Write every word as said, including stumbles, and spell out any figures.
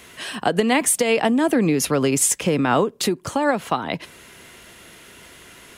Uh, the next day, another news release came out to clarify